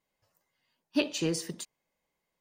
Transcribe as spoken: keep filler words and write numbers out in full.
Hitches for